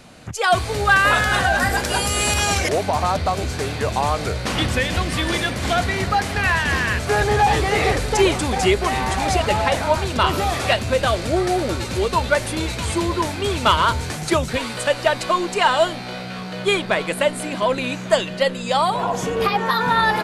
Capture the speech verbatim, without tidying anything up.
叫不完。我把它当成一个 honor。一切都是为了大比分呐！记住节目里出现的开播密码，赶快到五五五活动专区输入密码，就可以参加抽奖。一百个三 C 好礼等着你哦！太棒了！